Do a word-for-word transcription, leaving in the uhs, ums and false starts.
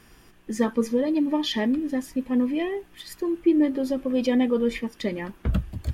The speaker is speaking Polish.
"Za pozwoleniem waszem, zacni panowie, przystąpimy do zapowiedzianego doświadczenia."